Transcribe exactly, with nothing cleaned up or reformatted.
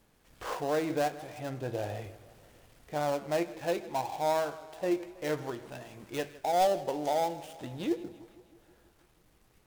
Pray that to him today. God, make, take my heart, take everything. It all belongs to you.